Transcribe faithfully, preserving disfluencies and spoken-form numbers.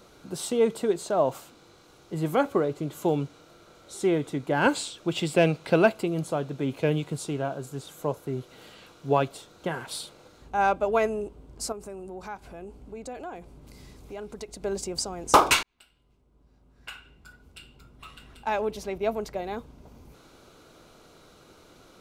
the C O two itself is evaporating to form C O two gas, which is then collecting inside the beaker, and you can see that as this frothy white gas. Uh, but when something will happen, we don't know. The unpredictability of science. Uh, we'll just leave the other one to go now.